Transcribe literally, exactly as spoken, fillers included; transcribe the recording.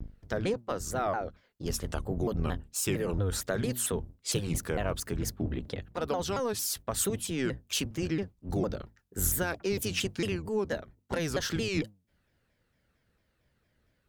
Талепа за, если так угодно, северную столицу Сирийской Арабской Республики продолжалась, по сути, четыре года. За эти четыре года произошли